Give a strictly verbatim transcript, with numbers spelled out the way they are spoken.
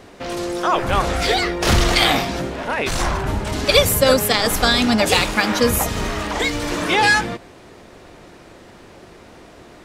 Oh, no. Nice. It is so satisfying when their back crunches. Yeah.